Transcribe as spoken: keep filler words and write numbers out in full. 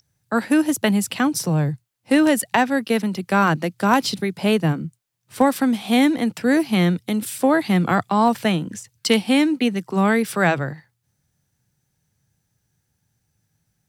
Or who has been his counselor? Who has ever given to God that God should repay them? For from him and through him and for him are all things. To him be the glory forever.